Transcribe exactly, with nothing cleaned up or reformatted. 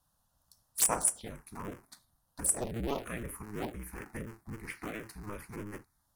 Saskia glaubt, dass er nur eine von Lori Verbänden gespeiste Marionette